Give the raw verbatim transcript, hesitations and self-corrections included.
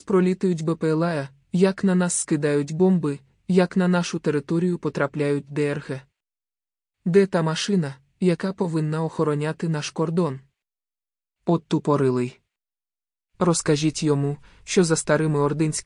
пролітають БПЛА, як на нас скидають бомби, як на нашу територію потрапляють ДРГ. Де та машина, яка повинна охороняти наш кордон? От тупорилий. Розкажіть йому, що за старими ординськими